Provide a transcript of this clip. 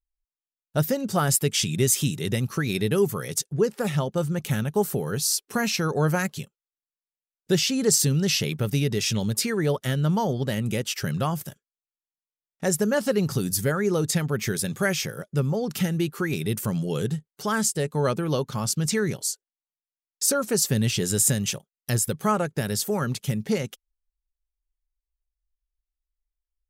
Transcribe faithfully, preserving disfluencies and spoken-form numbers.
A thin plastic sheet is heated and created over it with the help of mechanical force, pressure, or vacuum. The sheet assumes the shape of the additional material and the mold and gets trimmed off them. As the method includes very low temperatures and pressure, the mold can be created from wood, plastic, or other low-cost materials. Surface finish is essential, as the product that is formed can pick